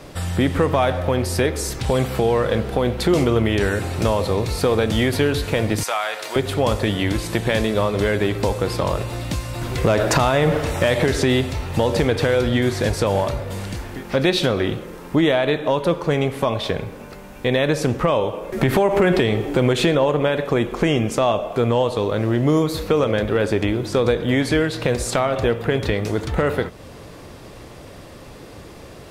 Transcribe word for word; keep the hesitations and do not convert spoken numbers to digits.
We provide zero point six, zero point four, and zero point two millimeter nozzles so that users can decide which one to use depending on where they focus on, like time, accuracy, multi-material use, and so on. Additionally, we added auto-cleaning function. In Edison Pro, before printing, the machine automatically cleans up the nozzle and removes filament residue so that users can start their printing with perfect